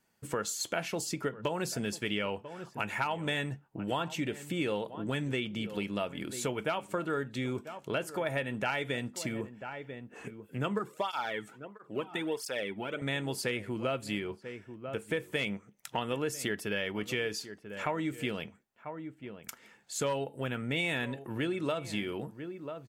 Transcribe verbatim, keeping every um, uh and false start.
for a special secret bonus in this video on how men want you to feel when they deeply love you. So without further ado, let's go ahead and dive into number five, what they will say, what a man will say who loves you. The fifth thing on the list here today, which is, how are you feeling? How are you feeling? So when a man really loves you,